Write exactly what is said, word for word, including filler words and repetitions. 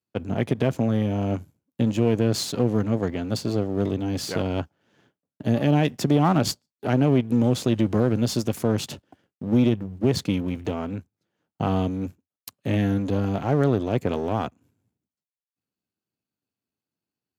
But I could definitely, uh, enjoy this over and over again. This is a really nice, Yeah. uh and and I to be honest, I know we mostly do bourbon. This is the first wheated whiskey we've done, um, and, uh, I really like it a lot.